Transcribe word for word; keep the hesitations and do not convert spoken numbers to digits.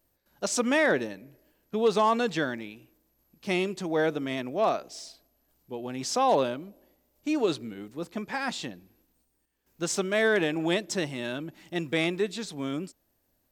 A Samaritan who was on a journey came to where the man was, but when he saw him, he was moved with compassion. The Samaritan went to him and bandaged his wounds.